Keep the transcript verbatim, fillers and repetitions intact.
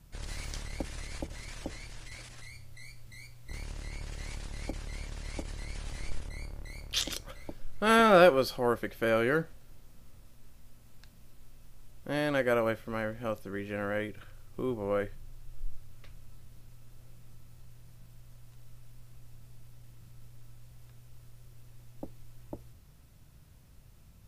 Ah, that was horrific failure. And I gotta wait for my health to regenerate. Oh boy.